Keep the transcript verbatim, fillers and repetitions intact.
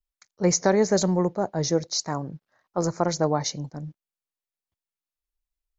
La història es desenvolupa a Georgetown, als afores de Washington.